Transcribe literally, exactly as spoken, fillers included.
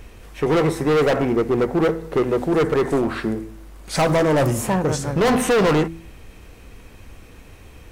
Cioè quello che si deve capire è che le cure, che le cure precoci salvano la vita. Non sono le